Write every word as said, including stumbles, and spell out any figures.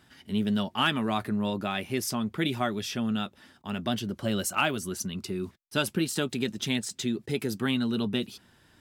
And even though I'm a rock and roll guy, his song Pretty Heart was showing up on a bunch of the playlists I was listening to. So I was pretty stoked to get the chance to pick his brain a little bit.